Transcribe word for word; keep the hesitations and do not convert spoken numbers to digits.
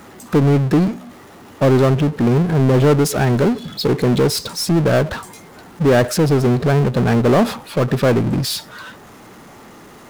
to meet the horizontal plane and measure this angle. So you can just see that the axis is inclined at an angle of forty-five degrees.